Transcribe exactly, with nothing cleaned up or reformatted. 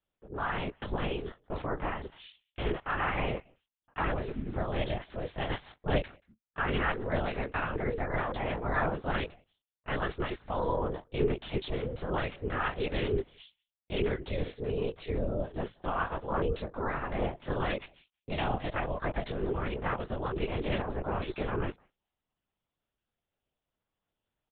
my plane before bed, and I, I was religious with this. Like, I had really good boundaries around it, where I was like, I left my phone in the kitchen to, like, not even introduce me to the thought of wanting to grab it, to, like, you know, if I woke up at two in the morning, that was the one thing I did. I was like, oh, just get on my